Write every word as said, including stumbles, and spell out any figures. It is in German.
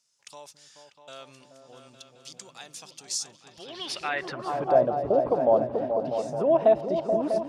drauf. Ähm, und wie du einfach durch so Bonus-Items für deine Pokémon dich so heftig boosten